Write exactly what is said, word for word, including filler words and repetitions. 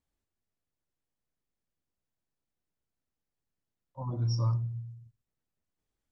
Olha só.